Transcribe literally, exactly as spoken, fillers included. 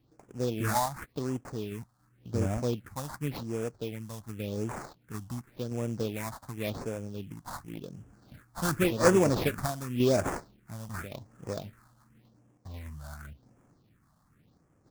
They lost three two. They yeah. played twice against Europe. They won both of those. They beat Finland. They lost to Russia, and then they beat Sweden. Okay, so everyone except Canada and U S I think so. Yeah. Oh my.